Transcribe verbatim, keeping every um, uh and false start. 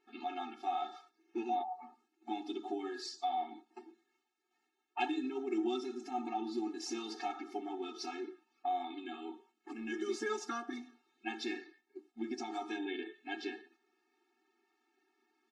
my nine to five. Um, going through the course. Um, I didn't know what it was at the time, but I was doing the sales copy for my website. Um, you know, putting you do sales copy? Not yet. We can talk about that later. Not yet.